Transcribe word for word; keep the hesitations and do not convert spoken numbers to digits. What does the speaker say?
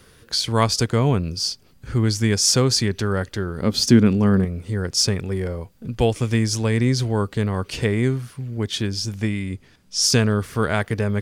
Rostic Owens, who is the Associate Director of Student Learning here at Saint Leo. Both of these ladies work in our cave, which is the Center for Academic